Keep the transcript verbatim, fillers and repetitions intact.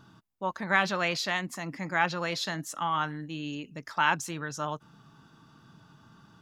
Well, congratulations, and congratulations on the the CLABSI result.